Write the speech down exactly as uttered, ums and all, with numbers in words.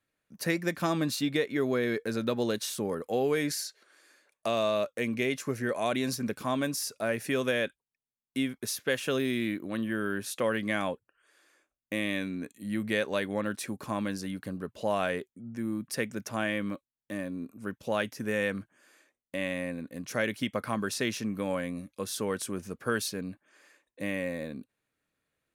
take the comments you get your way as a double-edged sword. Always uh, engage with your audience in the comments. I feel that, if, especially when you're starting out and you get like one or two comments that you can reply, do take the time and reply to them and and try to keep a conversation going of sorts with the person. And